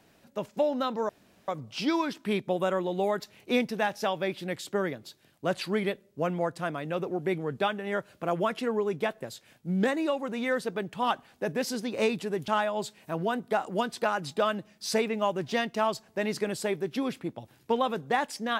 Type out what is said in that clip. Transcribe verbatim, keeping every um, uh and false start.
the full number of Jewish people that are the Lord's into that salvation experience. Let's read it one more time. I know that we're being redundant here, but I want you to really get this. Many over the years have been taught that this is the age of the Gentiles, and once God's done saving all the Gentiles, then he's going to save the Jewish people. Beloved, that's not